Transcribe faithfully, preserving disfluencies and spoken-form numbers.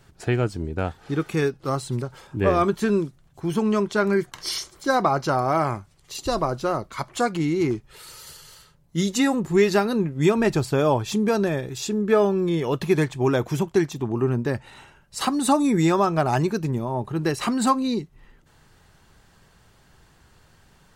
세 가지입니다. 이렇게 나왔습니다. 네. 어, 아무튼 구속영장을 치자마자 치자마자 갑자기 이재용 부회장은 위험해졌어요. 신변에 신병이 어떻게 될지 몰라요. 구속될지도 모르는데 삼성이 위험한 건 아니거든요. 그런데 삼성이